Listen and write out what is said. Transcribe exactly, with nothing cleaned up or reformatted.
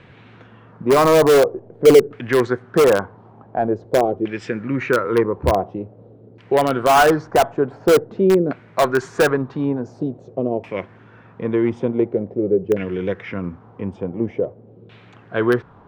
The Honourable Philip Joseph Pear and his party, the Saint Lucia Labour Party, who I'm advised captured thirteen of the seventeen seats on offer in the recently concluded general election in Saint Lucia. I wish